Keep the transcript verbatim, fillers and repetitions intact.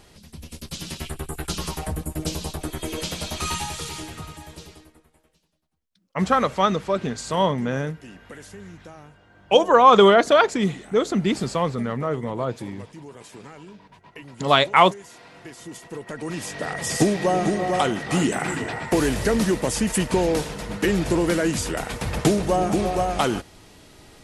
I'm trying to find the fucking song, man. Overall, there were so actually there were some decent songs in there. I'm not even gonna lie to you. Like out. Cuba al día por el cambio pacífico dentro de la isla. Cuba al